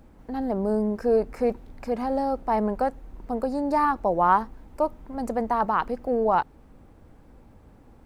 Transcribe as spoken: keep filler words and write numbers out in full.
นั่นแหละมึงคือคือคือถ้าเลิกไปมันก็มันก็ยิ่งยากเปล่าวะก็มันจะเป็นตาบาปให้กูอะ